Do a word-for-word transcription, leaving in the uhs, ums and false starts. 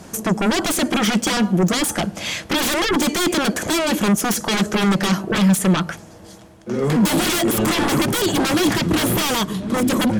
Спілкуватися про життя, будь ласка. Про жінок, дітей та натхнення французького електроніка Ольга Семак. Доволі скромний готель і маленька пресала. Протягом